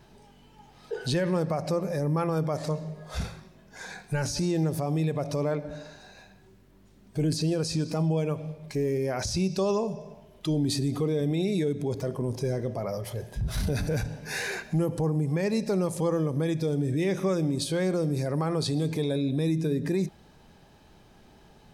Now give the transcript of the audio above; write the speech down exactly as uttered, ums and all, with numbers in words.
yerno de pastor, hermano de pastor, nací en una familia pastoral, pero el Señor ha sido tan bueno que así todo tuvo misericordia de mí y hoy puedo estar con ustedes acá parado al frente. No es por mis méritos, no fueron los méritos de mis viejos, de mis suegros, de mis hermanos, sino que el mérito de Cristo.